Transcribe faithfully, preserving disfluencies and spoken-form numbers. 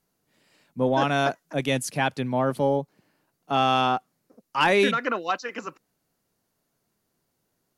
Moana against Captain Marvel. Uh, I You're not gonna watch it because of